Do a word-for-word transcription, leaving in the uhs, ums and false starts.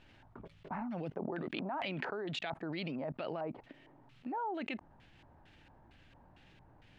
I don't know what the word would be, not encouraged after reading it, but like, no, like it's